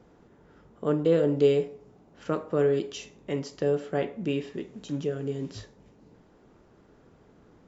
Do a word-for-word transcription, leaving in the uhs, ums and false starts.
Ondeh Ondeh Frog Porridge and Stir Fried Beef with Ginger Onions